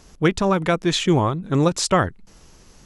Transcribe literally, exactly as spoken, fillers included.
Wait till I've got this shoe on and let's start.